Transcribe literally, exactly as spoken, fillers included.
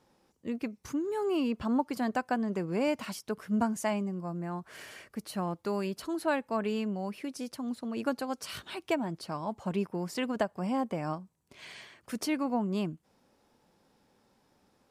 이렇게 분명히 밥 먹기 전에 닦았는데 왜 다시 또 금방 쌓이는 거며. 그쵸. 또 이 청소할 거리, 뭐 휴지 청소, 뭐 이것저것 참 할 게 많죠. 버리고 쓸고 닦고 해야 돼요. 구칠구공님.